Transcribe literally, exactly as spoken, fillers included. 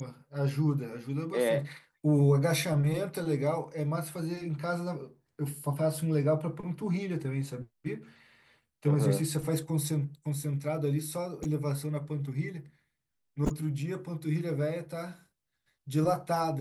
Ajuda, ajuda bastante. É, O agachamento é legal, é massa fazer em casa. na- Eu fa- faço um legal para panturrilha também, sabia? Então, um aham. exercício que você faz concen- concentrado ali, só elevação na panturrilha. No outro dia, a panturrilha velha tá dilatada